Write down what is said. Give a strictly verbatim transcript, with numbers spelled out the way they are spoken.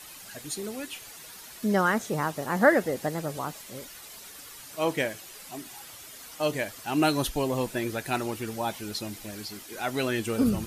Have you seen The Witch? No, I actually haven't. I heard of it, but never watched it. Okay. I'm, okay. I'm not going to spoil the whole thing because I kind of want you to watch it at some point. It's a, I really enjoy the film.